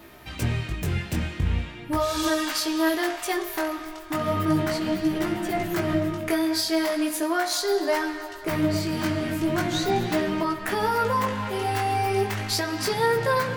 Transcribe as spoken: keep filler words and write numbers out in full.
我们亲爱的天父，我们亲爱的天父，感谢你赐我食粮，感谢你赐我食粮，我渴慕你，想见到